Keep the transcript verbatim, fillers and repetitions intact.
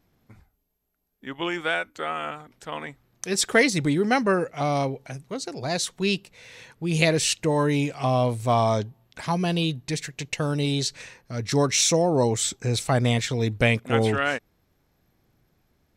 You believe that, uh, Tony? It's crazy, but you remember, uh, was it last week, we had a story of uh, how many district attorneys uh, George Soros has financially bankrolled. That's right.